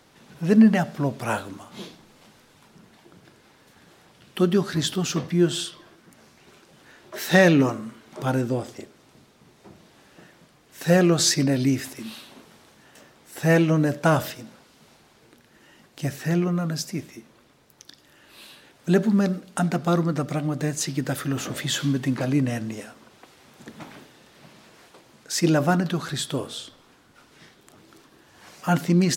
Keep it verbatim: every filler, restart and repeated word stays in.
δεν είναι απλό πράγμα. Τότε ο Χριστός ο οποίος θέλον παρεδόθη, θέλον συνελήφθη, θέλον ετάφην και θέλον αναστήθη. Βλέπουμε, αν τα πάρουμε τα πράγματα έτσι και τα φιλοσοφήσουμε με την καλή έννοια, συλλαμβάνεται ο Χριστός. Αν θυμίστε